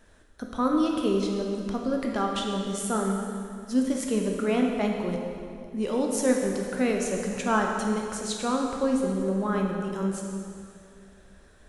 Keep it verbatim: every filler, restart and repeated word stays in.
Upon the occasion of the public adoption of his son, Xuthus gave a grand banquet. The old servant of Creusa contrived to mix a strong poison in the wine of the ensign.